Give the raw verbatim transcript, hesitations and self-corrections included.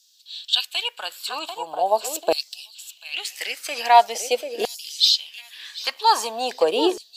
Шахтарі працюють в умовах спеки, плюс тридцять градусів і більше. Тепло зимній корі